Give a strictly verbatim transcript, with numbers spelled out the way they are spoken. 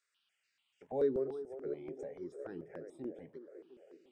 The boy wants to believe that his friend had simply been